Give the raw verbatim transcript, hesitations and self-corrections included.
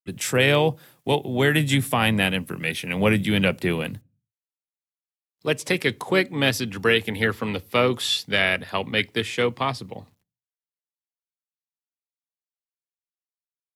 betrayal. What, where did you find that information, and what did you end up doing? Let's take a quick message break and hear from the folks that help make this show possible.